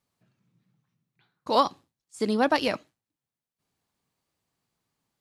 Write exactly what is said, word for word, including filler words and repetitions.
Cool. Sydney, what about you?